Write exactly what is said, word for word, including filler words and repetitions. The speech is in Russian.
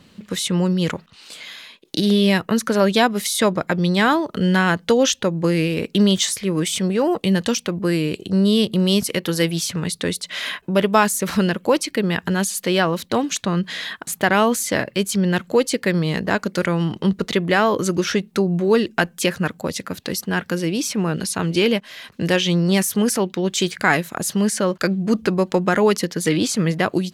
по всему миру. И он сказал, я бы все бы обменял на то, чтобы иметь счастливую семью и на то, чтобы не иметь эту зависимость. То есть борьба с его наркотиками, она состояла в том, что он старался этими наркотиками, да, которые он употреблял, заглушить ту боль от тех наркотиков. То есть наркозависимый, на самом деле, даже не смысл получить кайф, а смысл как будто бы побороть эту зависимость, да, уйти